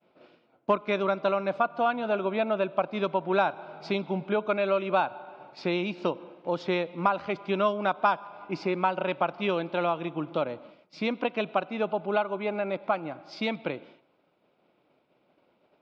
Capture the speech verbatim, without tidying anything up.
Porque durante los nefastos años del Gobierno del Partido Popular se incumplió con el olivar, se hizo o se malgestionó una P A C y se mal repartió entre los agricultores. Siempre que el Partido Popular gobierna en España, siempre